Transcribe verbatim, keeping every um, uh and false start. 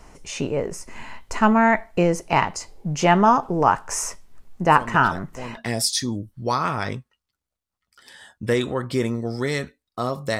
she is. Tamar is at gemma lux dot com. As to why they were getting rid of that